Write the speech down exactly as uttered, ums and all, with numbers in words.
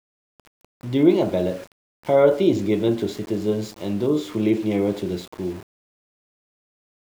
During a ballot, priority is given to citizens and those who live nearer to the school.